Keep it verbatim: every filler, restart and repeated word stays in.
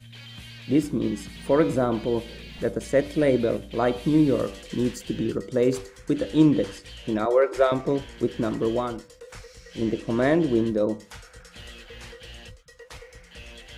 This means, for example, that a set label like New York needs to be replaced with an index, in our example with number one. In the command window,